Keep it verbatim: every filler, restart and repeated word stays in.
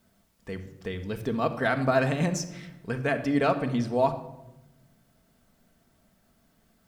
They they lift him up, grab him by the hands, lift that dude up, and he's walk.